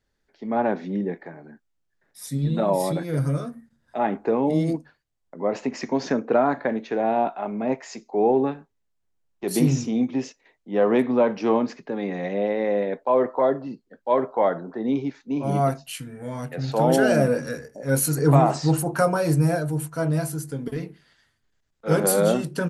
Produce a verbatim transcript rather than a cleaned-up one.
Que maravilha, cara. Que da Sim, hora, sim, cara. aham. Ah, então E agora você tem que se concentrar, cara, em tirar a Maxi Cola, que é bem sim, simples, e a Regular Jones, que também é Power Chord, é Power Chord, não tem nem riff, nem riff. ótimo, É ótimo. só Então já era. um É, Essas, eu vou, vou fácil. focar mais né, vou focar nessas também. Antes de Aham.